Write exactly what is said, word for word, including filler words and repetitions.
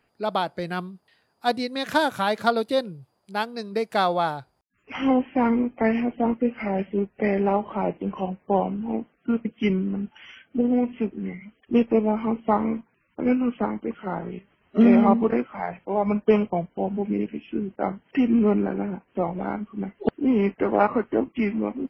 ระบาดไปนำอดีตแม่ค้าขายคอลลาเจนนางหนึ่งได้กล่าวว่าถ้าสั่งไปถ้าสั่งไปขายซื้อแต่เราขายเป็นของปลอมเฮาซื้อไปกินมันบ่รู้สึกนี่มีแต่ว่าเฮาสั่งแล้วเราสั่งไปขายแต่เฮาบ่ได้ขายเพราะว่ามันเป็นของปลอมบ่มีไปซื้อตามทิ้งเงินแล้วล่ะสองล้านพุ่นน่ะนี่แต่ว่าเขาเจ้ากินว่า